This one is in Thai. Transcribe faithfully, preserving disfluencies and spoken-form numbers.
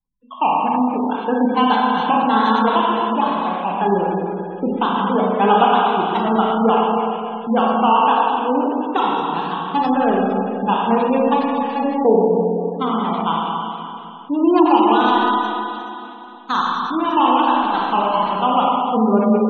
ของมันอยู่อ่ะก็คือแค่แบบต้มน้ำแล้วก็หยอดมันออกไปเลยสิบสามเดือนแล้วเราก็ตัดสินอันนั้นแบบหยอดหยอดซอสแบบรู้จักนะคะแค่นั้นเลยแบบไม่ไม่ไม่ไม่ได้ปรุงใช่ค่ะนี่เนี่ยมองว่าค่ะนี่มองว่าแต่เขาอาจจะต้องแบบปรุงรส